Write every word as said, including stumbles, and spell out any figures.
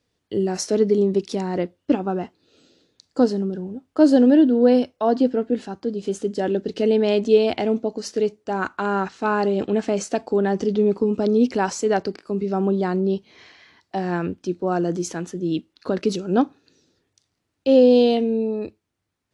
la storia dell'invecchiare, però vabbè. Cosa numero uno. Cosa numero due, odio proprio il fatto di festeggiarlo, perché alle medie ero un po' costretta a fare una festa con altri due miei compagni di classe, dato che compivamo gli anni eh, tipo alla distanza di qualche giorno. E